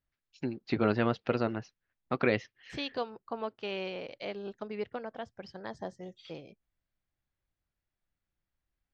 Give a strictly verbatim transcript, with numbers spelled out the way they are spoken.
Si conocí a más personas, ¿no crees? Sí, como, como que el convivir con otras personas hace que,